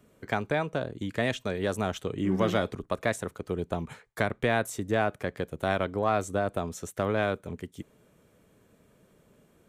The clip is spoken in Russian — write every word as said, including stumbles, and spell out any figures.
контента. И, конечно, я знаю, что и уважаю труд подкастеров, которые там корпят, сидят, как этот аэроглаз, да, там составляют там какие-то